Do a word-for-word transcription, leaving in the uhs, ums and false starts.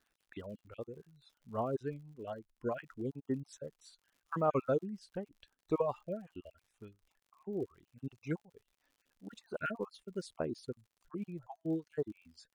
beyond others, rising like bright-winged insects from our lowly state to a higher life of glory and joy, which is ours for the space of three whole days,